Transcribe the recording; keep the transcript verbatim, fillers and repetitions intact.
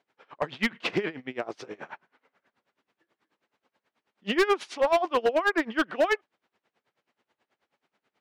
Are you kidding me, Isaiah? You saw the Lord and you're going?